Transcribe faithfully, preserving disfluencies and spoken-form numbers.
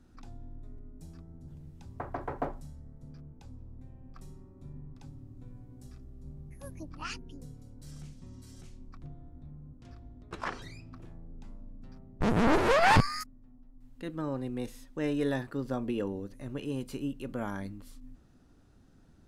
Who could that be? Good morning, miss. We're your local zombie old, and we're here to eat your brains.